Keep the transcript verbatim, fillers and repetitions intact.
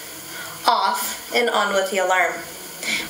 Off and on with the alarm.